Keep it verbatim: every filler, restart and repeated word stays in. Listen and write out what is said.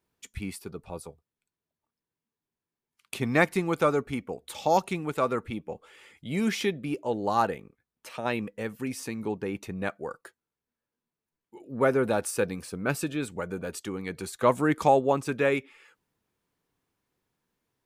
piece to the puzzle. Connecting with other people, talking with other people. You should be allotting time every single day to network. Whether that's sending some messages, whether that's doing a discovery call once a day.